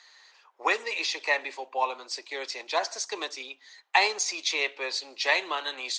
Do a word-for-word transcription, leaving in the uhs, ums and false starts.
When the issue came before Parliament's Security and Justice Committee, A N C chairperson Jane Munn and his